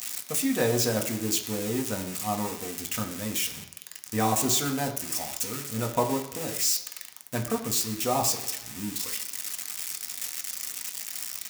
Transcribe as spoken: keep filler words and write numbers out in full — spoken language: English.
A few days after this brave and honorable determination, the officer met the author in a public place and purposely jostled him rudely.